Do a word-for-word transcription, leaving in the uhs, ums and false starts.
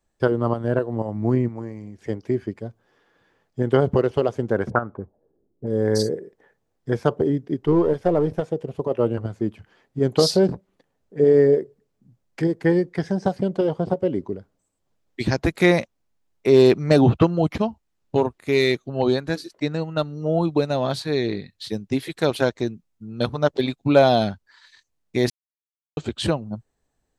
sea, de una manera como muy, muy científica. Y entonces por eso las hace interesante. Eh, esa, pe- y, y tú, esa la viste hace tres o cuatro años, me has dicho. Y entonces, eh, ¿qué, qué- qué sensación te dejó esa película? Fíjate que eh, me gustó mucho porque, como bien dices, tiene una muy buena base científica, o sea que no es una película que es ficción, ¿no?